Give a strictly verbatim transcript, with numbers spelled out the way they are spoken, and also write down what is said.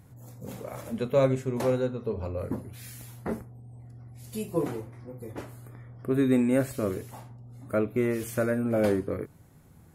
যত আগে শুরু করা যায় তত ভালো আর কি। কি করব? ওকে, প্রতিদিন নিয়ে আসতে হবে, কালকে স্যালাইন লাগাই দিতে হবে।